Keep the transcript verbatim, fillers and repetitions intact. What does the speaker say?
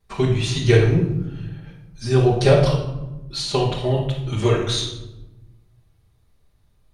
Rue du Cigalou, zéro quatre, cent trente Volx